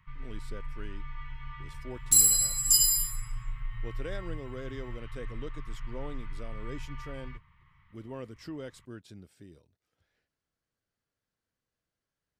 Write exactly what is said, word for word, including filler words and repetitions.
set free was fourteen and a half years. Well, today on Ringler Radio, we're going to take a look at this growing exoneration trend with one of the true experts in the field.